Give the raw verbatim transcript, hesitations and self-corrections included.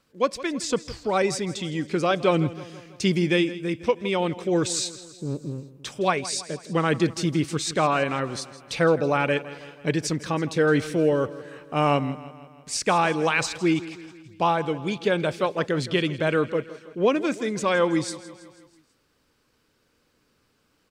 What's been surprising to you? Because I've done T V. They they put me on course twice at, when I did T V for Sky, and I was terrible at it. I did some commentary for um, Sky last week. By the weekend, I felt like I was getting better. But one of the things I always